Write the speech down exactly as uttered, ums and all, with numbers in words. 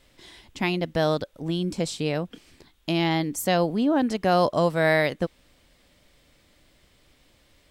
trying to build lean tissue. And so we wanted to go over the